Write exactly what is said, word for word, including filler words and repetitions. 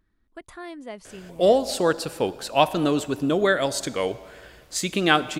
What times I've seen this. All sorts of folks, often those with nowhere else to go, seeking out